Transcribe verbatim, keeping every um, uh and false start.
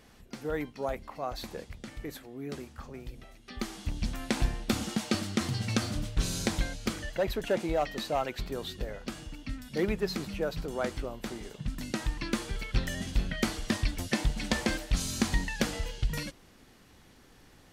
very bright cross stick. It's really clean. Thanks for checking out the Sonic Steel Snare. Maybe this is just the right drum for you.